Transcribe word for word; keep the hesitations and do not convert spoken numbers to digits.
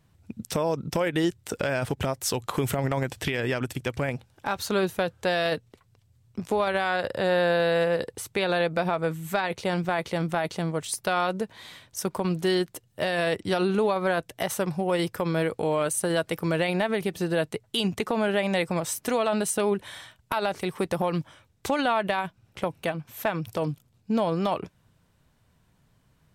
ta, ta er dit, eh, få plats och sjung fram Gnaget till tre jävligt viktiga poäng. Absolut, för att eh, våra eh, spelare behöver verkligen, verkligen, verkligen vårt stöd. Så kom dit. Eh, jag lovar att S M H I kommer att säga att det kommer regna, vilket betyder att det inte kommer att regna. Det kommer att vara strålande sol. Alla till Skytteholm på lördag klockan femton noll noll.